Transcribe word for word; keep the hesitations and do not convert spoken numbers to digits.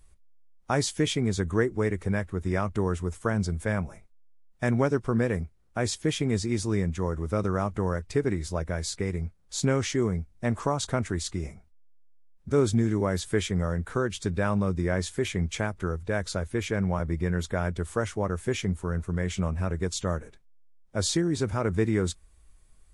Ice fishing is a great way to connect with the outdoors with friends and family. And weather permitting, ice fishing is easily enjoyed with other outdoor activities like ice skating, snowshoeing, and cross-country skiing. Those new to ice fishing are encouraged to download the ice fishing chapter of Dex iFish N Y Beginner's Guide to Freshwater Fishing for information on how to get started. A series of how-to videos